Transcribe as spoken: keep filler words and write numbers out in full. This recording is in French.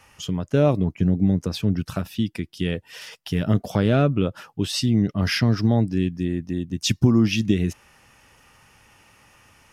consommateurs, donc une augmentation du trafic qui est qui est incroyable, aussi une, un changement des, des des des typologies des